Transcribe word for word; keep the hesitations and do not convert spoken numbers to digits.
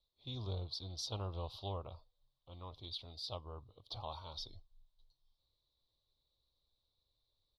He lives in Centerville, Florida, a northeastern suburb of Tallahassee.